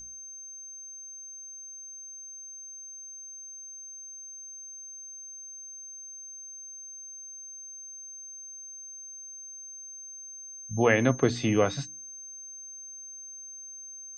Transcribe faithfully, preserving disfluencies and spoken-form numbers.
Bueno, pues si vas a